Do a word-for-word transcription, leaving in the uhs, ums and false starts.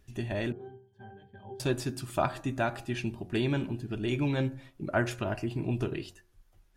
die Heil zahlreiche Aufsätze zu fachdidaktischen Problemen und Überlegungen im altsprachlichen Unterricht.